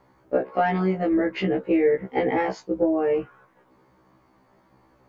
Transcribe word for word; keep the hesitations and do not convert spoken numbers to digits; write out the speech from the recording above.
But finally the merchant appeared, and asked the boy